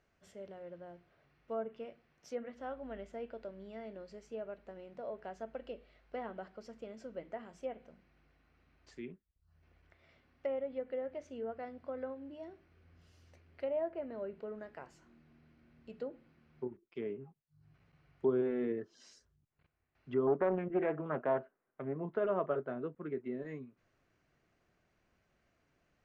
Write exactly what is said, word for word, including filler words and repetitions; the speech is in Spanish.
No sé, la verdad. Porque siempre he estado como en esa dicotomía de no sé si apartamento o casa, porque pues ambas cosas tienen sus ventajas, ¿cierto? Sí, Pero yo creo que si vivo acá en Colombia, creo que me voy por una casa. ¿Y tú? ok. Pues yo también diría que una casa. A mí me gustan los apartamentos porque tienen